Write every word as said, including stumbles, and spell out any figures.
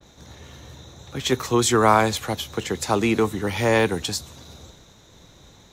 I want you to close your eyes, perhaps put your talit over your head, or just